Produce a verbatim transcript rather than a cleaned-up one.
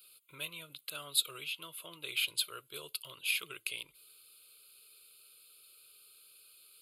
Many of the town's original foundations were built on sugarcane.